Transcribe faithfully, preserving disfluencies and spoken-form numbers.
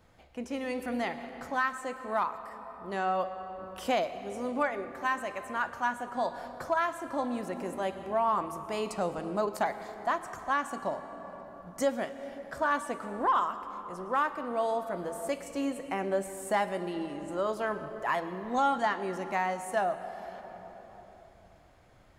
Continuing from there, classic rock. No, okay, this is important. Classic, it's not classical. Classical music is like Brahms, Beethoven, Mozart. That's classical. Different. Classic rock is rock and roll from the sixties and the seventies. Those are, I love that music, guys. So,